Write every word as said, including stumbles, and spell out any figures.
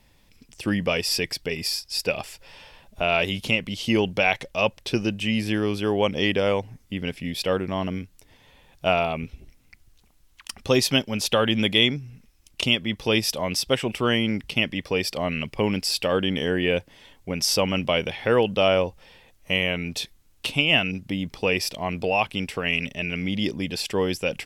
three by six base stuff. Uh, he can't be healed back up to the G zero zero one A dial, even if you started on him. Um, placement when starting the game. Can't be placed on special terrain. Can't be placed on an opponent's starting area when summoned by the Herald dial. And can be placed on blocking terrain and immediately destroys that